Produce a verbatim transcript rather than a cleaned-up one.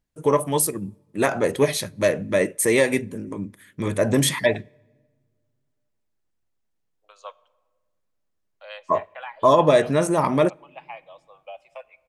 الكوره في مصر لا بقت وحشه، بقت, بقت سيئه جدا، ما ما بتقدمش حاجه. بالظبط. آه، س- اه، آه، كلاعيبه بقت نازله عماله. ككل حاجه اصلا بقى في فرق